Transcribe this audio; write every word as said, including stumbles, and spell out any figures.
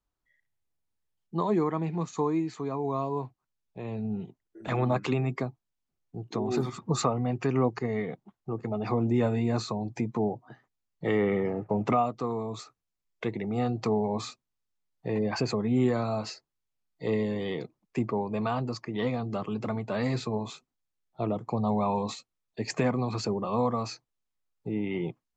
No, yo ahora mismo soy, soy abogado en, en una clínica, entonces us- Uf, usualmente lo que, lo que manejo el día a día son tipo eh, contratos, requerimientos, eh, asesorías, eh, tipo demandas que llegan, darle trámite a esos, hablar con abogados externos, aseguradoras y